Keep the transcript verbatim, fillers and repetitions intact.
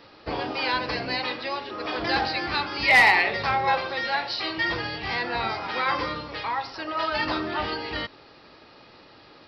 With me out of Atlanta, Georgia, the production company. Yes. Power Up Productions and uh, Waru Arsenal and the publicist.